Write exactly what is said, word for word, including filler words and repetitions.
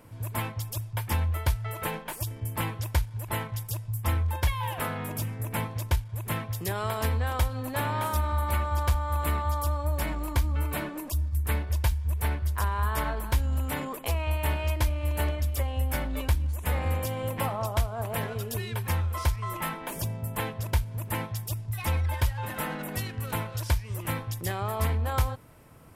No, no, no. I'll do anything you say, boy. No, no.